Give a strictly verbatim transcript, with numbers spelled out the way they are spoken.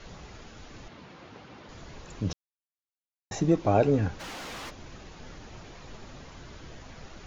Себе парня.